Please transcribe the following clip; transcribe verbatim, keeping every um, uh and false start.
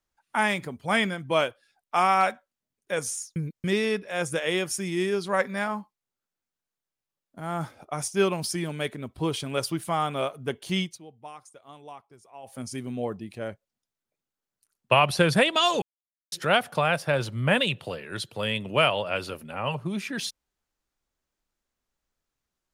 I ain't complaining, but uh, as mid as the A F C is right now, uh, I still don't see them making a push unless we find uh, the key to a box to unlock this offense even more, D K. Bob says, hey, Mo, this draft class has many players playing well as of now. Who's your